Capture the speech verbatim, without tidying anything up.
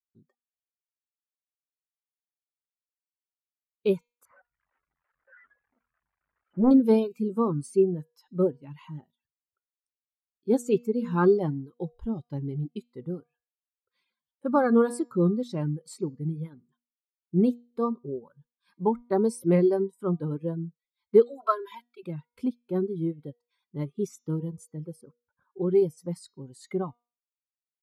ett. Min väg till vansinnet börjar här. Jag sitter i hallen och pratar med min ytterdörr. För bara några sekunder sedan slog den igen. nitton år, borta med smällen från dörren, det obarmhärtiga, klickande ljudet när hissdörren ställdes upp och resväskor skrap.